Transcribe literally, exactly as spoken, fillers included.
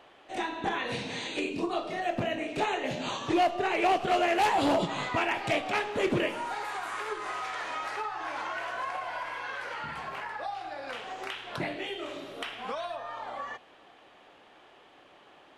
cantar y tú no quieres predicar, Dios trae otro de lejos para que cante y predique. Termino.